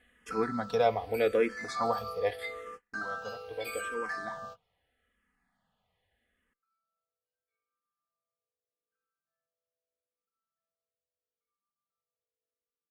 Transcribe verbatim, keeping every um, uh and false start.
شاورما كده معمولة دايت، بشوح الفراخ وجربت برضه اشوح اللحمة.